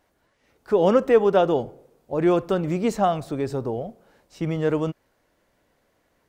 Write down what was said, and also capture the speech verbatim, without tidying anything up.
그 어느 때보다도 어려웠던 위기 상황 속에서도 시민 여러분,